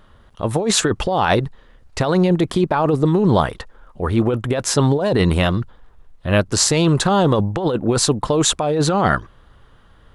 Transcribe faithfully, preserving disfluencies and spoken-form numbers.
A voice replied, telling him to keep out of the moonlight, or he would get some lead in him, and at the same time a bullet whistled close by his arm.